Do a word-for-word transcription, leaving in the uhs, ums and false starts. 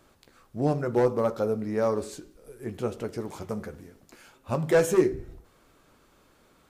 वो हमने बहुत बड़ा कदम लिया और उस इंफ्रास्ट्रक्चर को ख़त्म कर दिया। हम कैसे